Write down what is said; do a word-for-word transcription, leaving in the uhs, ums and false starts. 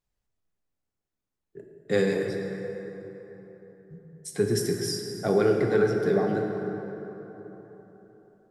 statistics اولا كده لازم تبقى عندك